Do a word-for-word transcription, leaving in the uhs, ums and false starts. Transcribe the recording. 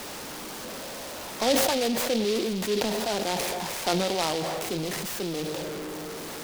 Oes angen tynnu unrhyw beth arall allan o'r wal cyn i chi symud?